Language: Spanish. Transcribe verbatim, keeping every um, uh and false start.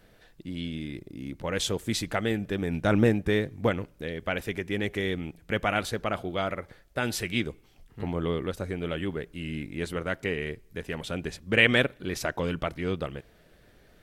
Y, y por eso físicamente, mentalmente, bueno, eh, parece que tiene que prepararse para jugar tan seguido como mm. lo, lo está haciendo la Juve. Y, y es verdad que, decíamos antes, Bremer le sacó del partido totalmente.